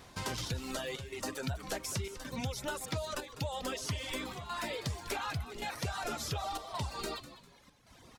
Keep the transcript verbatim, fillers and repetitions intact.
Машина едет на такси, муж на скорой помощи. Ой, как мне хорошо!